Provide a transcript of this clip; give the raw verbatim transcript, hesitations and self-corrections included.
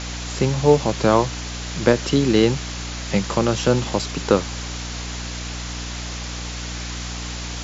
Sing Hoe Hotel, Beatty Lane and Connexion Hospital.